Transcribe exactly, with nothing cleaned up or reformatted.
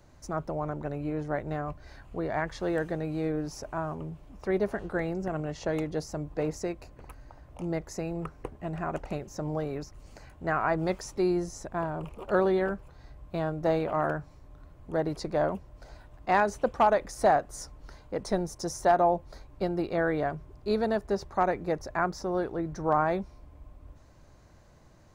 It's not the one I'm going to use right now. We actually are going to use um, three different greens, and I'm going to show you just some basic mixing and how to paint some leaves. Now I mixed these uh, earlier and they are ready to go. As the product sets, it tends to settle in the area. Even if this product gets absolutely dry,